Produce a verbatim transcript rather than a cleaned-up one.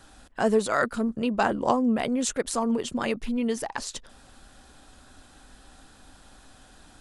Others are accompanied by long manuscripts on which my opinion is asked.